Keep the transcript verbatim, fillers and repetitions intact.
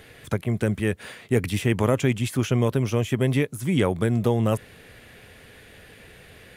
w takim tempie jak dzisiaj, bo raczej dziś słyszymy o tym, że on się będzie zwijał. Będą nas